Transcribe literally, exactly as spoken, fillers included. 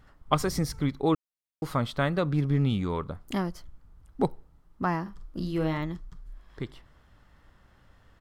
Assassin's Creed Wolfenstein da birbirini yiyor orada. Evet. Bu. Bayağı yiyor yani. Peki.